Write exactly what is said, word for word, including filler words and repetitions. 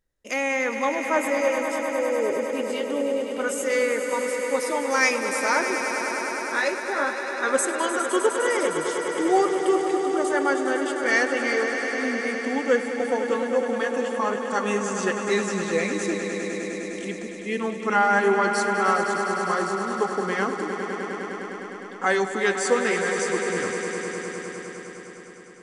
É, vamos fazer tipo, o pedido para ser como se fosse online, sabe? Aí tá. Aí você manda tudo para eles. Tudo, tudo que tu pensar imaginar, eles pedem. Aí eu enviei tudo, aí ficou faltando um documento, eles falaram que estava em exigência. E pediram para eu adicionar tipo, mais um documento. Aí eu fui e adicionei, né, esse documento.